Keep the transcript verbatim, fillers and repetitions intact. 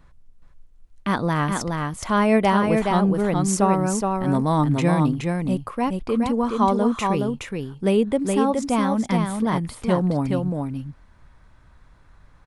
At last, At last tired, tired out with hunger, with hunger and, sorrow, and sorrow and the long, and the journey, long journey, they crept, they crept into a hollow, into a hollow tree, tree, laid themselves, laid themselves down, down and slept, and slept till morning. Till morning.